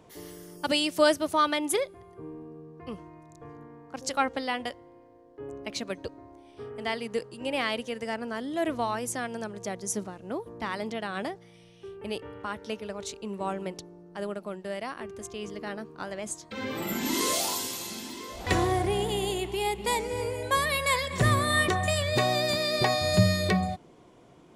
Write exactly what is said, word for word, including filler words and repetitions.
അപ്പോൾ ഈ ഫസ്റ്റ് പെർഫോമൻസിൽ കുറച്ച് കുഴപ്പമില്ലാണ്ട് രക്ഷപ്പെട്ടു. എന്തായാലും ഇത് ഇങ്ങനെ ആയിരിക്കരുത്, കാരണം നല്ലൊരു വോയിസ് ആണെന്ന് നമ്മുടെ ജഡ്ജസ് പറഞ്ഞു, ടാലൻറ്റഡ് ആണ്. ഇനി പാട്ടിലേക്കുള്ള കുറച്ച് ഇൻവോൾവ്മെൻറ്റ് അതുകൂടെ കൊണ്ടുവരാം. അടുത്ത സ്റ്റേജിൽ കാണാം. All the best.